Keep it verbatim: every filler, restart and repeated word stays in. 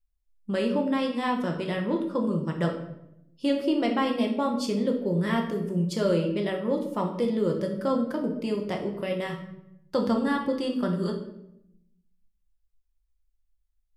Mấy hôm nay Nga và Belarus không ngừng hoạt động. Hiếm khi máy bay ném bom chiến lược của Nga từ vùng trời Belarus phóng tên lửa tấn công các mục tiêu tại Ukraine. Tổng thống Nga Putin còn hứa